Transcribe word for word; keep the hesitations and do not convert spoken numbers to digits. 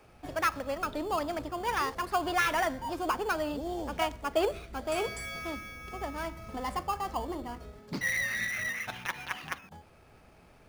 Chị có đọc được đến màu tím rồi nhưng mà chị không biết là trong show V-Live đó là Jisoo bảo thích màu gì. Ok, màu tím, màu tím. Ừ, tốt rồi thôi, mình là support cao thủ mình rồi.